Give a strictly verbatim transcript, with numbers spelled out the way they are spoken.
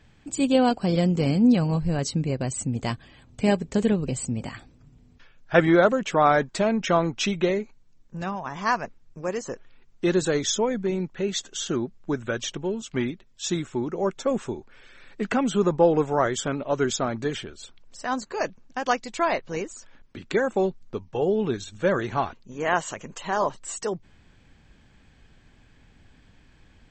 찌개와 관련된 영어 회화 준비해봤습니다. 대화부터 들어보겠습니다. Have you ever tried tenchong jjigae? No, I haven't. What is it? It is a soybean paste soup with vegetables, meat, seafood, or tofu. It comes with a bowl of rice and other side dishes. Sounds good. I'd like to try it, please. Be careful. The bowl is very hot. Yes, I can tell. It's still